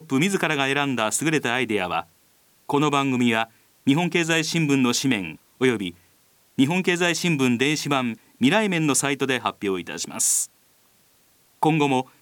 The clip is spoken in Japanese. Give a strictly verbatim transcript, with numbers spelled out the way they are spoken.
プ自らが選んだ優れたアイデアは、この番組や日本経済新聞の紙面および日本経済新聞電子版未来面のサイトで発表いたします。今後も